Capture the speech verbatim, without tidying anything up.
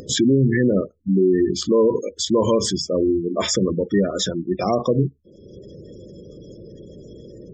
يرسلوهم هنا لسلو سلو هورسز أو الأحصنة البطيئة عشان يتعاقبوا.